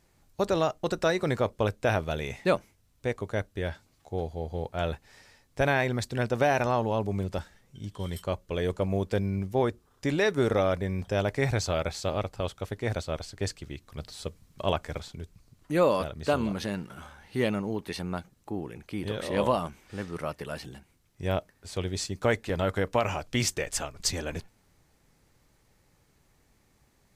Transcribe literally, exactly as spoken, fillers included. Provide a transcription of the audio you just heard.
Otella, otetaan ikonikappale tähän väliin. Joo. Pekko Käppi ja K H H L. Tänään ilmestyneeltä Väärä laulualbumilta ikonikappale, joka muuten voitti levyraadin täällä Kehräsaaressa, Arthouse Cafe Kehräsaaressa keskiviikkona tuossa alakerrassa nyt. Joo, tämmöisen hienon uutisen mä kuulin. Kiitoksia Joo. vaan levyraatilaisille. Ja se oli vissiin kaikkien aikojen parhaat pisteet saanut siellä nyt